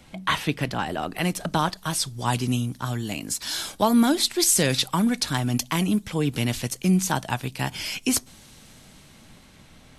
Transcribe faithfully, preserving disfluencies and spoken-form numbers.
Africa Dialogue, and it's about us widening our lens. While most research on retirement and employee benefits in South Africa is